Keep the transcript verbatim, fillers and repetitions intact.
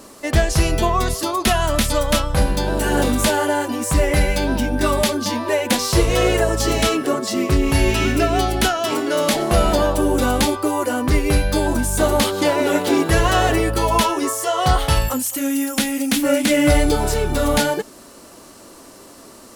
다시 볼 수가 없어. 다른 사랑이 생긴 건지 내가 싫어진 건지 no, no, no. 돌아올 거라 믿고 있어. yeah. 널 기다리고 있어. I'm still here waiting for you. 내게 오지 마.